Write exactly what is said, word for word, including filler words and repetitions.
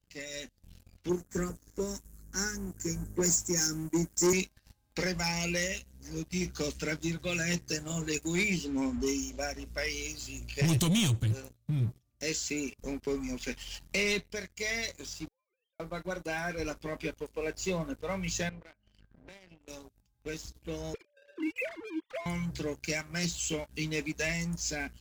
che purtroppo anche in questi ambiti prevale, lo dico tra virgolette, no, l'egoismo dei vari paesi che, molto miope eh, mm. eh sì, un po' miope, e perché si salvaguardare la propria popolazione. Però mi sembra bello questo incontro che ha messo in evidenza